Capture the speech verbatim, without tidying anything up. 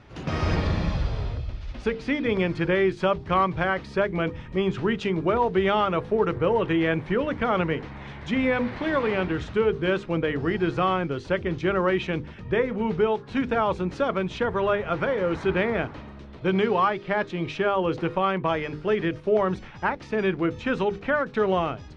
Succeeding in today's subcompact segment means reaching well beyond affordability and fuel economy. G M clearly understood this when they redesigned the second-generation Daewoo-built two thousand seven Chevrolet Aveo sedan. The new eye-catching shell is defined by inflated forms accented with chiseled character lines.